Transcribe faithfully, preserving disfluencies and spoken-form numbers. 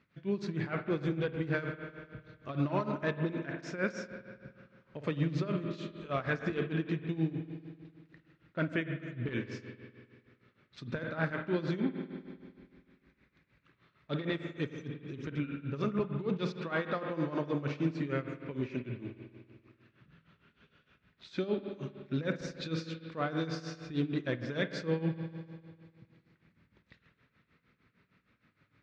tools, we have to assume that we have a non-admin access of a user which uh, has the ability to configure builds. So that I have to assume. Again, if, if, it, if it doesn't look good, just try it out on one of the machines you have permission to do. So let's just try this C M D exec. So